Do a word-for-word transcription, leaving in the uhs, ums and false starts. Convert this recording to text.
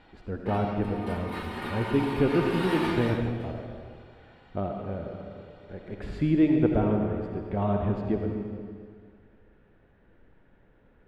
It's their God-given boundaries. And I think uh, this is an example of it. Uh, uh, exceeding the boundaries that God has given